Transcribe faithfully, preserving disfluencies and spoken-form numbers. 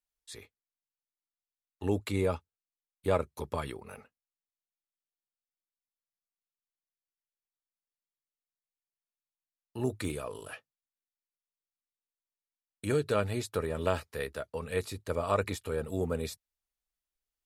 Lukija Jarkko Pajunen. Lukijalle. Joitain historian lähteitä on etsittävä arkistojen uumenista